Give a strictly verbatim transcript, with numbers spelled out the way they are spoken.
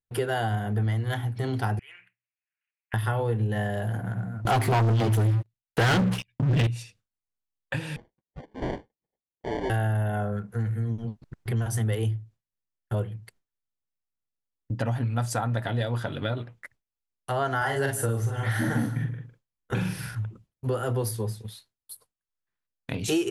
كده بما اننا احنا اتنين متعادلين، هحاول آه، اطلع بالنقطة دي. تمام. ماشي. آه، م- م- ممكن مثلا يبقى ايه؟ هقول لك. انت روح المنافسة عندك عالية قوي، خلي بالك. اه انا عايز اكسب بصراحة. ب- بص بص بص. ماشي. ايه